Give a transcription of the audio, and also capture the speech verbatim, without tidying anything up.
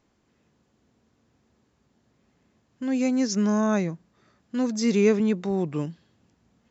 ну я не знаю ну в деревне буду